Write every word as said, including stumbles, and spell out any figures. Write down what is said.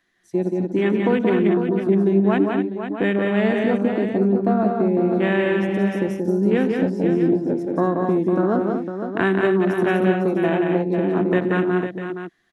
cierto tiempo ya no funciona igual, pero es lo que te comentaba, que ya estos estudios, así en microscopio y todo, han demostrado que la leche materna